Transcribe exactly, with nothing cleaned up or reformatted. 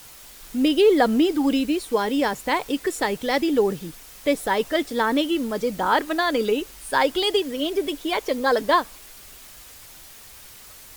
मिगी लम्मी दूरी दी सुआरी आस्तै इक साइकलै दी लोड़ ही ते साइकल चलाने गी मजेदार बनाने लेई साइकलें दी रेंज दिक्खियै चंगा लग्गा।